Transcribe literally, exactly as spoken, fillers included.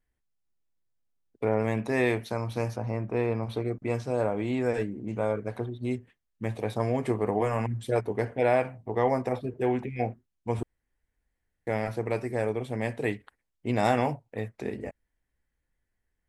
Realmente, o sea, no sé, esa gente no sé qué piensa de la vida y, y la verdad es que eso sí me estresa mucho, pero bueno, no, o sea, toca esperar, toca aguantarse este último que van a hacer prácticas del otro semestre y, y nada, ¿no? Este, ya